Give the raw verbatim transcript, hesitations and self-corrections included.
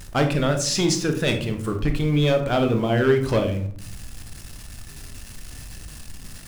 I cannot cease to thank him for picking me up out of the miry clay.